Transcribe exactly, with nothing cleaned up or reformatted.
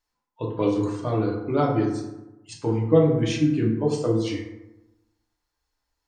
Odparł zuchwale kulawiec i z powikłanym wysiłkiem powstał z ziemi.